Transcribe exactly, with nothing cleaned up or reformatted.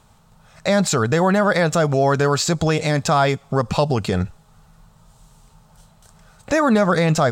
Answer: they were never anti-war, they were simply anti-Republican. They were never anti